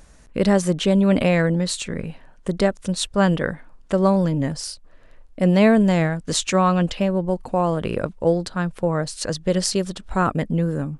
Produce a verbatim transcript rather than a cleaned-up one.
It has the genuine air and mystery, the depth and splendor, the loneliness, and there and there the strong, untamable quality of old-time forests as Bittacy of the department knew them.